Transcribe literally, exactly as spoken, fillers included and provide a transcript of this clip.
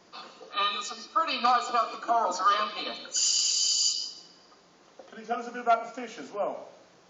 And there's some pretty nice healthy corals around here. Can you tell us a bit about the fish as well?